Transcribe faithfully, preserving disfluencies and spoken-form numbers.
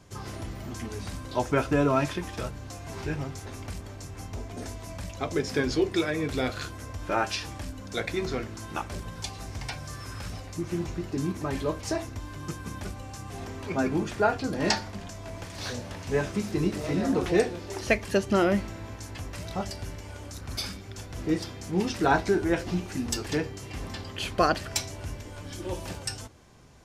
Auf wer der da eingeklickt hat? Den, ne? Hat man jetzt den Sottel eigentlich Quatsch. Lackieren sollen? Nein. Du findest bitte nicht meine Glotze. Mein Wurstplattel, ne? Wer bitte nicht filmen, okay? Sag das noch. Was? Das Wurstplattel wird nicht filmen, okay? Spart.